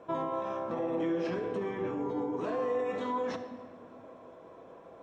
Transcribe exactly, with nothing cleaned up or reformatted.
Mon Dieu, je te louerai.